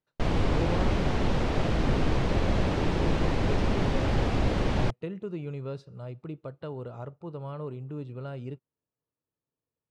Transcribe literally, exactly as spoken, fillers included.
tell to the universe நான் இப்படிப்பட்ட ஒரு அற்புதமான ஒரு இண்டிவிஜுவலா இருக்